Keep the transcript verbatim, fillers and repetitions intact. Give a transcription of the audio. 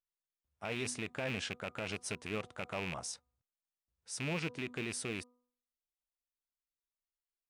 А если камешек окажется тверд, как алмаз? Сможет ли колесо